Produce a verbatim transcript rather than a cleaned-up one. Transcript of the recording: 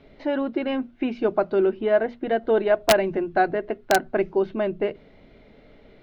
ser útil en fisiopatología respiratoria para intentar detectar precozmente